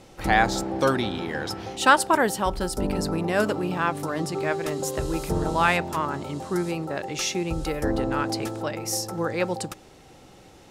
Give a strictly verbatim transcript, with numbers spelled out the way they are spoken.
Past thirty years. ShotSpotter has helped us because we know that we have forensic evidence that we can rely upon in proving that a shooting did or did not take place. We're able to